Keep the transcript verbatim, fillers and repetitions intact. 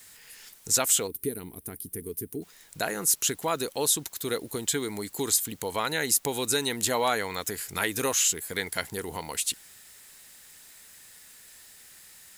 Zawsze odpieram ataki tego typu, dając przykłady osób, które ukończyły mój kurs flipowania i z powodzeniem działają na tych najdroższych rynkach nieruchomości.